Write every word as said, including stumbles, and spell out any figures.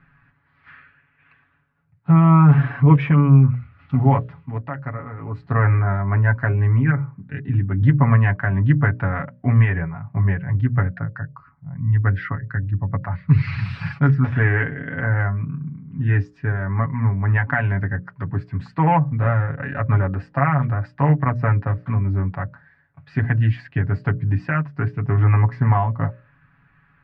В общем, вот, вот так устроен маниакальный мир, либо гипоманиакальный. Гипо — это умеренно, умеренно. Гипо — это как небольшой, как гипопотам. В смысле, есть ну, маниакальный, это как, допустим, сто, да, от нуля до ста, да, сто процентов, ну, назовем так. Психотический — это сто пятьдесят, то есть это уже на максималку.